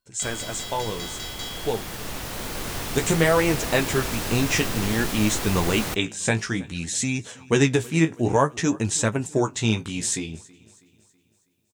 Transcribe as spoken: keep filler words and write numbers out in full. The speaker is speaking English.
says as follows, quote, "The Cimmerians entered the ancient Near East in the late eighth century B C, where they defeated Urartu in seven fourteen B C.